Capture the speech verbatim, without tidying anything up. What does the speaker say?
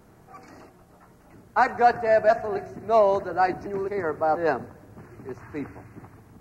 I've got to have Ethel know that I genuinely care about them, his people.